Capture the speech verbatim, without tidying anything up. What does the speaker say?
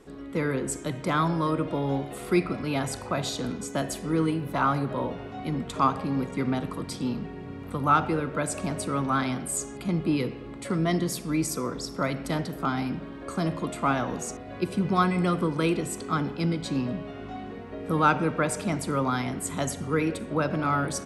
There is a downloadable frequently asked questions that's really valuable in talking with your medical team. The Lobular Breast Cancer Alliance can be a tremendous resource for identifying clinical trials. If you want to know the latest on imaging, the Lobular Breast Cancer Alliance has great webinars